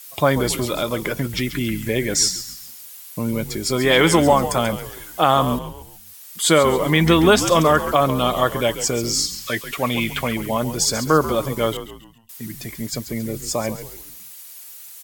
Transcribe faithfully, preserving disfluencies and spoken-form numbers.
playing this with uh, like I think G P Vegas when we went to. So yeah, it was a long time. Um, so I mean, the list on Arc on uh, Archidect says like twenty twenty-one December, but I think I was maybe taking something in the side